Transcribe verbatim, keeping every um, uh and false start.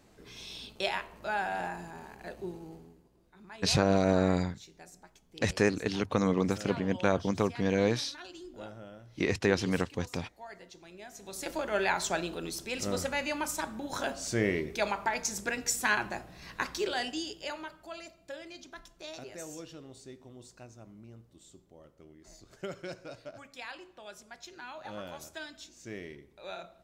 Esa, este, el, el- cuando me preguntaste la, primer- la pregunta por primera vez, Aham. y esta iba a ser mi respuesta. Acorda de manhã, se você for olhar a sua língua no espelho, você vai ver uma saburra, Sei. que é uma parte esbranquiçada. Aquilo ali é uma coletânea de bactérias. Até hoje eu não sei como os casamentos suportam isso. Porque a halitose matinal é uma É. constante. Sei. Ah,